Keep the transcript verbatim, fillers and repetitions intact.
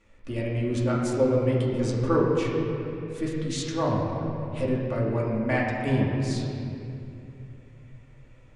The enemy was not slow in making his approach, fifty strong, headed by one Matt Ames.